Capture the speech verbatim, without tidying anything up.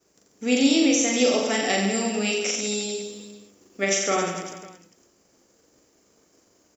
Willie recently opened a new Mui Kee restaurant